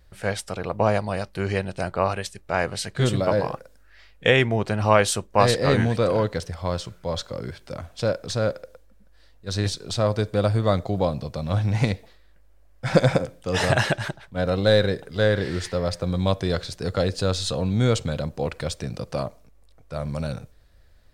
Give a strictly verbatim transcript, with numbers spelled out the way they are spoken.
festarilla bajamaja tyhjennetään kahdesti päivässä, kysynpä Kyllä, vaan. Ei, ei muuten haissu paska ei, ei muuten oikeasti haissu paska yhtään. Se, se, ja siis sä otit vielä hyvän kuvan tota noin, niin, tota, meidän leiri, leiriystävästämme Matiaksesta, joka itse asiassa on myös meidän podcastin tota, tämmönen